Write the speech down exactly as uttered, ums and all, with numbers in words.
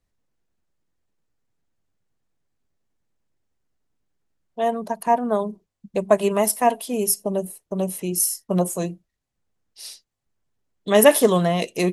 É, não tá caro, não. Eu paguei mais caro que isso quando eu, quando eu fiz, quando eu fui. Mas aquilo, né? Eu